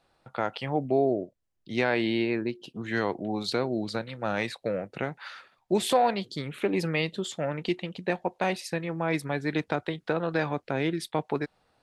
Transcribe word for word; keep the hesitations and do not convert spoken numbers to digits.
Cá, quem roubou? E aí ele que- jo- usa os animais contra o Sonic. Infelizmente, o Sonic tem que derrotar esses animais, mas ele tá tentando derrotar eles para poder